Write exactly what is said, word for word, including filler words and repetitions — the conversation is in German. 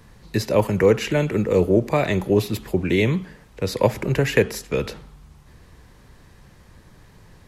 ist auch in Deutschland und Europa ein großes Problem, das oft unterschätzt wird.